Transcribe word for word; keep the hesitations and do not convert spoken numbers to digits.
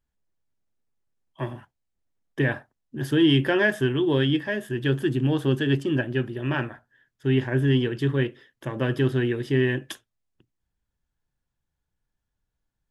啊，对啊，所以刚开始如果一开始就自己摸索，这个进展就比较慢嘛，所以还是有机会找到，就是有些